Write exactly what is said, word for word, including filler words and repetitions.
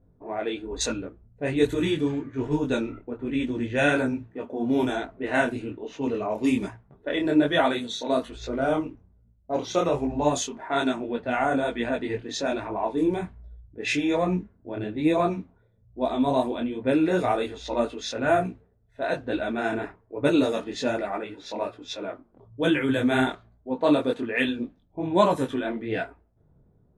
عليه وسلم، فهي تريد جهودا وتريد رجالا يقومون بهذه الأصول العظيمة. فإن النبي عليه الصلاة والسلام أرسله الله سبحانه وتعالى بهذه الرسالة العظيمة بشيرا ونذيرا، وأمره أن يبلغ عليه الصلاة والسلام، فأدى الأمانة وبلغ الرسالة عليه الصلاة والسلام. والعلماء وطلبة العلم هم ورثة الأنبياء،